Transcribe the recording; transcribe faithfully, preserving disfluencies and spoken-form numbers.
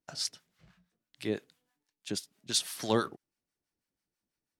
Get just just flirt